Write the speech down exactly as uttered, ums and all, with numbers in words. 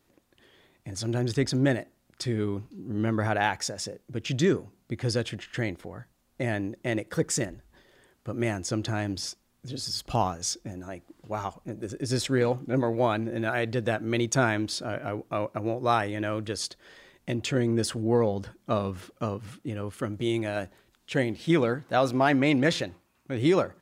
And sometimes it takes a minute to remember how to access it, but you do, because that's what you're trained for. And, and it clicks in. But man, sometimes there's this pause and like, wow, is this real? Number one. And I did that many times. I, I, I won't lie, you know, just entering this world of, of, you know, from being a trained healer. That was my main mission, a healer.